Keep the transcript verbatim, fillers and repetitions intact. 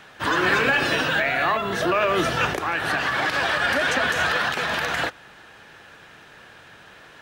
Let it be Onslow's